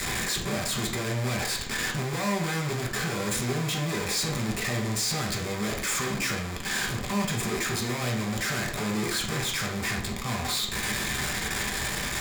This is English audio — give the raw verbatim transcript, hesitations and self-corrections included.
Express was going west, and while rounding a curve, the engineer suddenly came in sight of a wrecked freight train, a part of which was lying on the track where the express train had to pass.